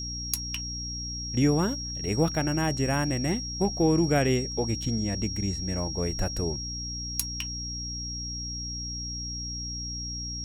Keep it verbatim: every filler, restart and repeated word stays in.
Riũa rĩgwakana na njĩra nene gũkũ ũrugarĩ ũgĩkinyia degrees mĩrongo ĩtatũ.